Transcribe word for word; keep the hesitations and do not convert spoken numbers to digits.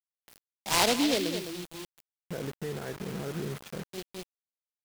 عربي ولا انجليزي؟ لا الاثنين عادي، عربي وانجليزي.